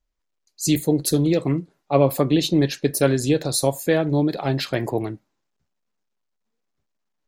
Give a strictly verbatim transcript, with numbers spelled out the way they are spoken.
Sie funktionieren, aber verglichen mit spezialisierter Software nur mit Einschränkungen.